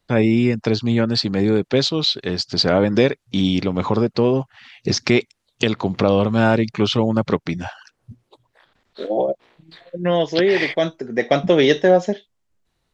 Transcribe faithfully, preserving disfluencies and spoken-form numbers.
ahí en tres millones y medio de pesos, este se va a vender y lo mejor de todo es que el comprador me va a dar incluso una propina. Oh, no, oye, ¿de cuánto, de cuánto billete va a ser?